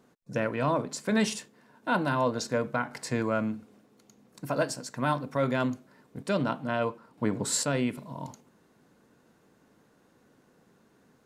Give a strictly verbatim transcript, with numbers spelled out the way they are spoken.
There we are, it's finished. And now I'll just go back to, um, in fact, let's, let's come out of the program. We've done that now. We will save our